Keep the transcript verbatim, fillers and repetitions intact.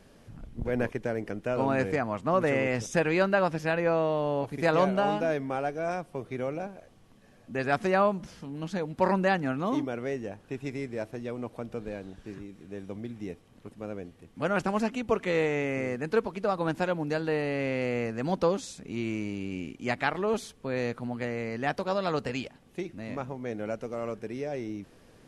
Buenas, ¿qué tal? Encantado. Como hombre. decíamos, ¿no? Mucho de gusto. Servihonda, concesionario oficial, oficial Honda. Honda en Málaga, Fuengirola. Desde hace ya, no sé, un porrón de años, ¿no? Y Marbella, sí, sí, sí, de hace ya unos cuantos de años, sí, sí, del dos mil diez aproximadamente. Bueno, estamos aquí porque dentro de poquito va a comenzar el Mundial de, de Motos y, y a Carlos, pues como que le ha tocado la lotería. Sí, eh. más o menos, le ha tocado la lotería y